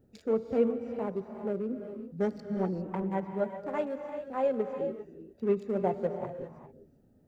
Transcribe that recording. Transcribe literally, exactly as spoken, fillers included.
Short Payments started floating this morning and has worked tirelessly to ensure that this happens.